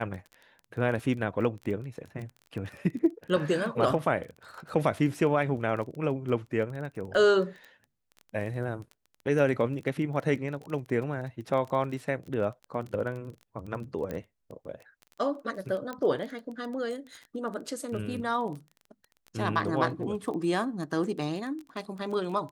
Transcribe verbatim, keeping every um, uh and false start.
Xem này. Thứ hai là phim nào có lồng tiếng thì sẽ xem kiểu Lồng tiếng á mà ủa? không phải không phải phim siêu anh hùng nào nó cũng lồng lồng tiếng, thế là kiểu Ừ, đấy, thế là bây giờ thì có những cái phim hoạt hình ấy nó cũng lồng tiếng mà, thì cho con đi xem cũng được. Con tớ đang khoảng năm tuổi kiểu vậy. ơ bạn nhà tớ cũng năm tuổi đấy, hai không hai không ấy, nhưng mà vẫn chưa xem được phim Ừ, đâu. Chắc là ừ bạn đúng nhà rồi. bạn cũng trộm vía, nhà tớ thì bé lắm, hai không hai không đúng không?